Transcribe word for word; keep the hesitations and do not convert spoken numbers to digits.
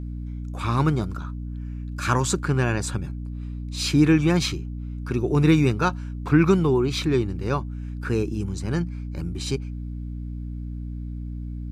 광화문 연가, 가로수 그늘 아래 서면, 시를 위한 시, 그리고 오늘의 유행가 붉은 노을이 실려 있는데요. 그의 이문세는 엠비씨